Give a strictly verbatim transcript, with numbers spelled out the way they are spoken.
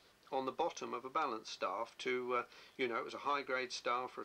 on the bottom of a balance staff to, uh, you know, it was a high grade staff for